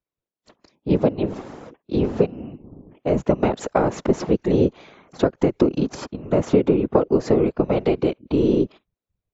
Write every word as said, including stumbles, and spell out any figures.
even if even as the maps are specifically structured to each industry. The report also recommended that they